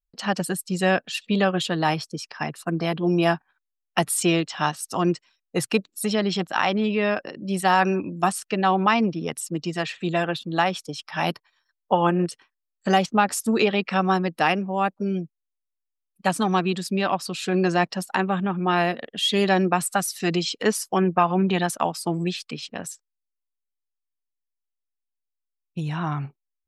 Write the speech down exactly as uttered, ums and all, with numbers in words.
hat, das ist diese spielerische Leichtigkeit, von der du mir erzählt hast. Und es gibt sicherlich jetzt einige, äh, die sagen: „Was genau meinen die jetzt mit dieser spielerischen Leichtigkeit?“ Und vielleicht magst du, Erika, mal mit deinen Worten das noch mal, wie du's mir auch so schön gesagt hast, einfach noch mal schildern, was das für dich ist und warum dir das auch so wichtig ist. Ja.